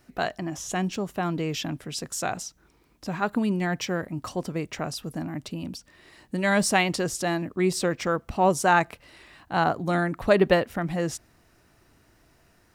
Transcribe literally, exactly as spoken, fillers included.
but an essential foundation for success. So how can we nurture and cultivate trust within our teams? The neuroscientist and researcher Paul Zak uh, learned quite a bit from his